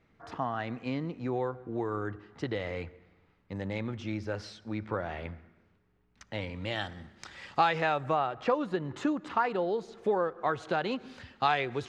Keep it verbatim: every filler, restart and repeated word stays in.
time in your word today. In the name of Jesus, we pray. Amen. I have uh, chosen two titles for our study. I was